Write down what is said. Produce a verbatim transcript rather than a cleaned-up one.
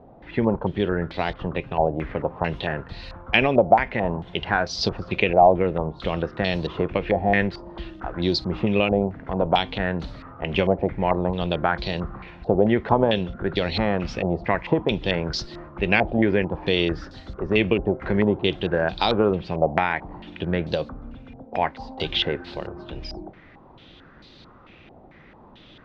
human-computer interaction technology for the front end. And on the back end, it has sophisticated algorithms to understand the shape of your hands. Uh, we use machine learning on the back end and geometric modeling on the back end. So when you come in with your hands and you start shaping things, the natural user interface is able to communicate to the algorithms on the back to make the parts take shape, for instance.